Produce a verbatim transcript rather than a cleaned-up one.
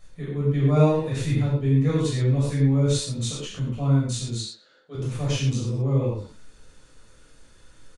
It would be well if he had been guilty of nothing worse than such compliances with the fashions of the world.